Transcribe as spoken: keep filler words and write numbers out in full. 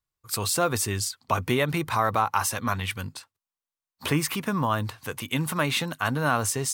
or services by B N P Paribas Asset Management. Please keep in mind that the information and analysis